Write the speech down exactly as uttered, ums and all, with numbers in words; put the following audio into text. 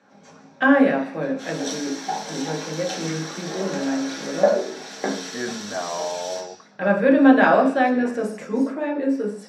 Ah ja, voll. Also die, die sollte jetzt die Tribune meinst, oder? Genau. Aber würde man da auch sagen, dass das True Crime ist? Das